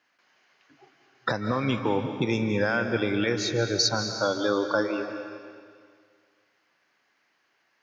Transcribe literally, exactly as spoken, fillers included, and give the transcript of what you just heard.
Canónigo y dignidad de la Iglesia de Santa Leocadia.